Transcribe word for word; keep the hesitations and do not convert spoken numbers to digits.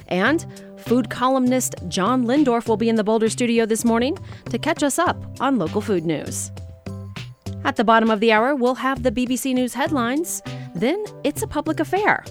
And food columnist John Lindorf will be in the Boulder studio this morning to catch us up on local food news. At the bottom of the hour, we'll have the B B C News headlines. Then it's a public affair.